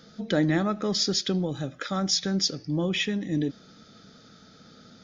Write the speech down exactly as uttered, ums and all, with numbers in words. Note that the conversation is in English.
A dynamical system will have constants of motion and